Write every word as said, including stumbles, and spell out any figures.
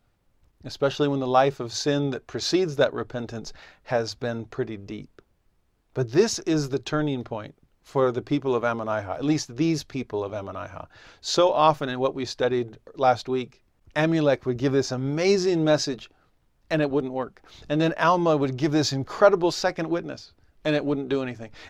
especially when the life of sin that precedes that repentance has been pretty deep. But this is the turning point for the people of Ammonihah, at least these people of Ammonihah. So often in what we studied last week, Amulek would give this amazing message and it wouldn't work. And then Alma would give this incredible second witness and it wouldn't do anything.